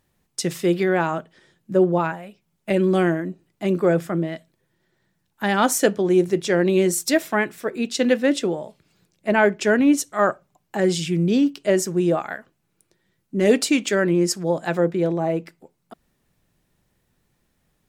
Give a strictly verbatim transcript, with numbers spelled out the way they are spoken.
to figure out the why and learn and grow from it. I also believe the journey is different for each individual, and our journeys are as unique as we are. No two journeys will ever be alike.